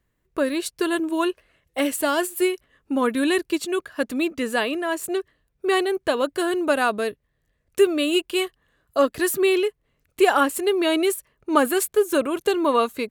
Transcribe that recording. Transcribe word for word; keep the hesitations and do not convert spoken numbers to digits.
پرِش تُلن وول احساس ز ماڈیولر کچنک حطمی ڈیزاین آسہِ نہٕ میانین توقعن برابر، تہٕ مےٚ یہِ کٮ۪نٛہہ ٲخرس میلہِ تہِ آسہِ نہٕ میٲنس مزس تہٕ ضروٗرتن موٲفِق۔